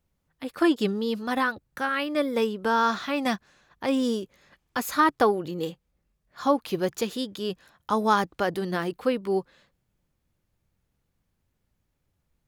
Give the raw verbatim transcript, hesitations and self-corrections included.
ꯑꯩꯈꯣꯏꯒꯤ ꯃꯤ ꯃꯔꯥꯡ ꯀꯥꯏꯅ ꯂꯩꯕ ꯍꯥꯏꯅ ꯑꯩ ꯑꯥꯁꯥ ꯇꯧꯔꯤꯅꯦ, ꯍꯧꯈꯤꯕ ꯆꯍꯤꯒꯤ ꯑꯋꯥꯠꯄ ꯑꯗꯨꯅ ꯑꯩꯈꯣꯏꯕꯨ